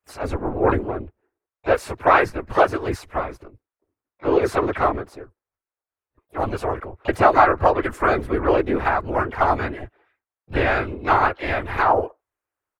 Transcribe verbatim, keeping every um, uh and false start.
as a rewarding one, that surprised him, pleasantly surprised him. And look at some of the comments here on this article. I tell my Republican friends we really do have more in common than not, and how